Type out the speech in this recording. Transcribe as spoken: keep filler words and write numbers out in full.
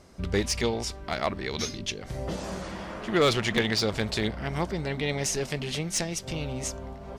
debate skills, I ought to be able to beat you. Do you realize what you're getting yourself into? I'm hoping that I'm getting myself into jean-sized panties.